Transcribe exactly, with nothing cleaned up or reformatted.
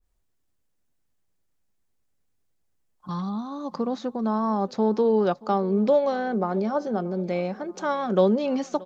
아, 그러시구나. 저도 약간 운동은 많이 하진 않는데 한창 러닝 했었거든요.